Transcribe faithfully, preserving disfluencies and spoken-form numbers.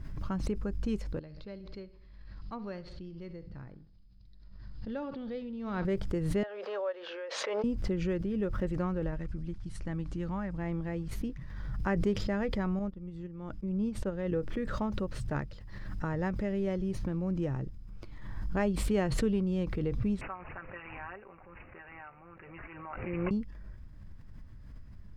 Principaux titres de l'actualité, en voici les détails. Lors d'une réunion avec des érudits religieux sunnites jeudi, le président de la République islamique d'Iran, Ebrahim Raïssi, a déclaré qu'un monde musulman uni serait le plus grand obstacle à l'impérialisme mondial. Raïssi a souligné que les puissances impériales ont considéré un monde musulman uni